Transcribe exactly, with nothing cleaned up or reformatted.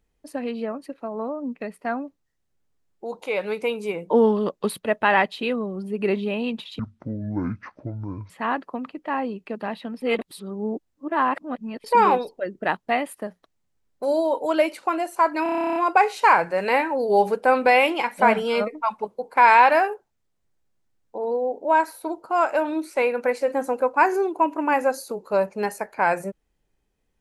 Essa região, você falou em questão? O quê? Não entendi. O- os preparativos, os ingredientes, tipo, Tipo, leite condensado, como que tá aí? Que eu tô achando que eles duraram as duas Então, coisas pra festa. o, o leite condensado é uma baixada, né? O ovo também, a farinha ainda Aham. tá um pouco cara. O, o açúcar, eu não sei, não prestei atenção, que eu quase não compro mais açúcar aqui nessa casa.